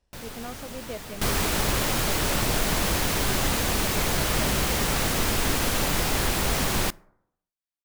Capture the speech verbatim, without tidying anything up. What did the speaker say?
They can also be different.